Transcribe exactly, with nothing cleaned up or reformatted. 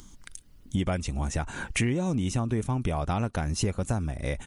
一般情况下，只要你向对方表达了感谢和赞美，